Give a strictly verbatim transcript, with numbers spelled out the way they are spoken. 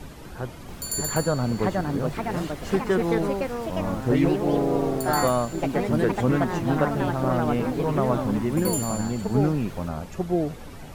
타전하는 것이고요. 실제로, 어, 저희가 그러니까 저는 지금 같은 상황에 코로나와 경제비상 상황이 무능이거나 초보